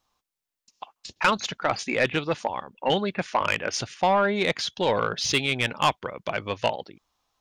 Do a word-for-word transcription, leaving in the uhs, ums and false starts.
Fox pounced across the edge of the farm, only to find a safari explorer singing an opera by Vivaldi.